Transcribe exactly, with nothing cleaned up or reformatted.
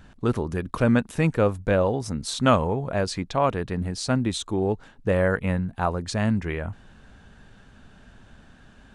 Little did Clement think of bells and snow as he taught it in his Sunday school there in Alexandria.